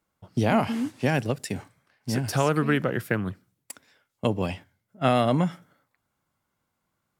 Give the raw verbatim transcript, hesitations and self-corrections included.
Yeah. Mm-hmm. Yeah, I'd love to. So yeah. Tell everybody about your family. Oh boy. Um,